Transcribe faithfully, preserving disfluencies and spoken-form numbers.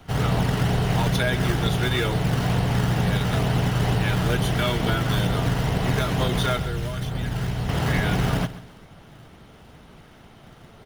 you know, I'll tag you in this video and, uh, and let you know, man, that uh, you got folks out there watching you. And uh,